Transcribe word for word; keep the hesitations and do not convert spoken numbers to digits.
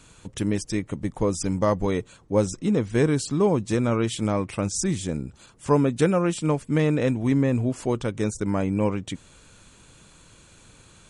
Optimistic because Zimbabwe was in a very slow generational transition from a generation of men and women who fought against the minority